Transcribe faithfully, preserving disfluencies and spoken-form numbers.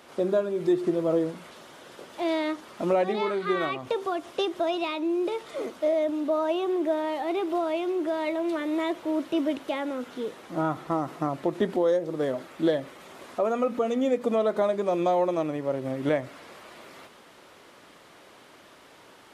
എന്താണ് നീ ഉദ്ദേശിക്കുന്നത്? പറയൂ. നമ്മൾ അടി കൂടരുത് പൊട്ടിപ്പോയി രണ്ട് ബോയും ഒരു ബോയും ഗേളും വന്നാൽ കൂട്ടി പിടിക്കാൻ നോക്കി. ആ ഹാ ഹാ പൊട്ടിപ്പോയ ഹൃദയം അല്ലേ? അപ്പൊ നമ്മൾ പിണങ്ങി നിൽക്കുന്ന പോലെ കണക്ക് നന്നാവണം എന്നാണ് നീ പറയുന്നത് അല്ലേ?